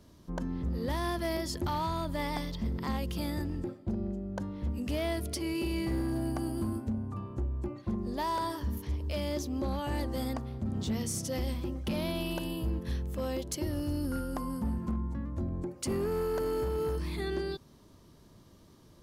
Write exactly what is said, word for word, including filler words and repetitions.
Love is all that I can give to you. Love is more than just a game for two.